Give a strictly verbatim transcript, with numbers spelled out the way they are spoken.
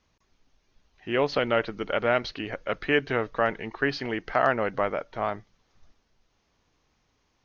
He also noted that Adamski appeared to have grown increasingly paranoid by that time.